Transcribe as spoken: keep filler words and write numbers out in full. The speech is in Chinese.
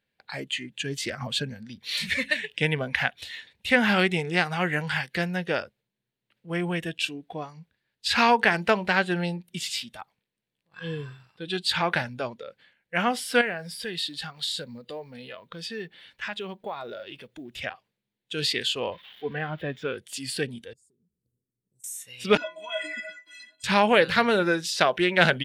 I G 追起来好圣人力给你们看，天还有一点亮，然后人海跟那个微微的烛光，超感动，大家这边一起祈祷，嗯，对，就超感动的。然后虽然碎石场什么都没有，可是他就会挂了一个布条，就写说我们要在这击碎你的心，是不是很会？超会，他们的小编应该很厉